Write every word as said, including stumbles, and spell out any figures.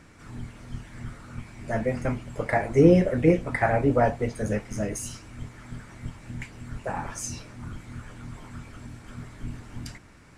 دا بیرته په ډېر ډېر په کراري باید بیرته ځای په ځای شي. دغسې